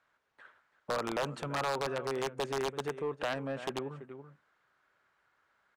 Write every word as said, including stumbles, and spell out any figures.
और लंच हमारा होगा जाके एक बजे एक बजे तो टाइम है शेड्यूल।